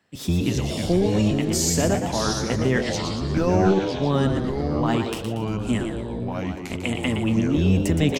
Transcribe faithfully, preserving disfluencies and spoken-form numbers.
He is holy and set apart, and there is no one like him. And, and we need to make